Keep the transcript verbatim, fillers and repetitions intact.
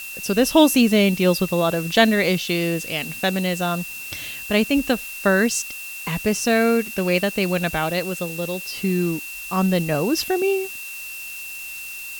So this whole season deals with a lot of gender issues and feminism. But I think the first episode, the way that they went about it was a little too on the nose for me.